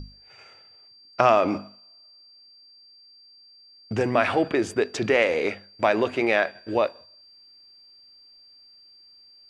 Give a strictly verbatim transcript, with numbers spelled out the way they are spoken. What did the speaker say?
um, then my hope is that today, by looking at what